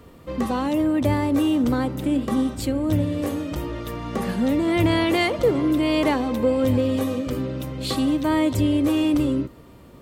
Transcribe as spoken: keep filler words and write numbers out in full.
વાળુડાને માત હી ચોળે, ઘણણ ડુંગરા બોલે, શિવાજીને